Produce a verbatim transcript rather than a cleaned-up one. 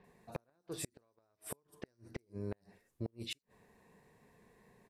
L'apparato si trova a Forte Antenne, municipio